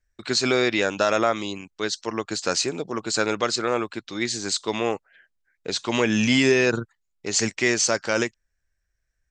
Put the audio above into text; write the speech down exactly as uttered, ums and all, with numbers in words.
Creo que se lo deberían dar a Lamine, pues por lo que está haciendo, por lo que está en el Barcelona, lo que tú dices, es como, es como el líder, es el que saca al